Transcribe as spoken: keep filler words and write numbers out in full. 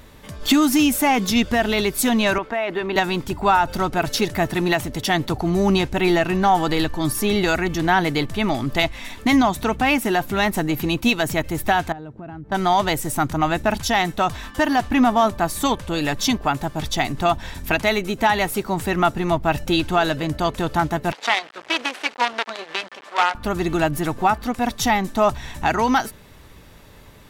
Chiusi i seggi per le elezioni europee duemilaventiquattro per circa tremilasettecento comuni e per il rinnovo del Consiglio regionale del Piemonte, nel nostro paese l'affluenza definitiva si è attestata al quarantanove virgola sessantanove per cento, per la prima volta sotto il cinquanta per cento. Fratelli d'Italia si conferma primo partito al ventotto virgola ottanta per cento, P D secondo con il ventiquattro virgola zero quattro per cento. A Roma